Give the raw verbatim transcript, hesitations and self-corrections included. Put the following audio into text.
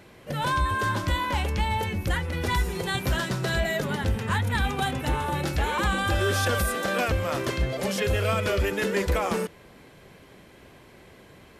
Le chef suprême, mon général René Meka.